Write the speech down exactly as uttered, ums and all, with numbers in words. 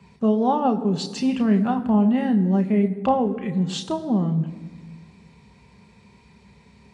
The log was teetering up on end like a boat in a storm.